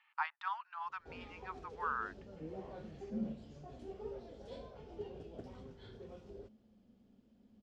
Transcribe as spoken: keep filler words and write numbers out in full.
I don't know the meaning of the word.